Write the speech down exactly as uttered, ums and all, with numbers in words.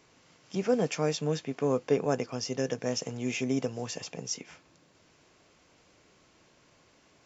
given A choice most people will pick what they consider the best and usually the most expensive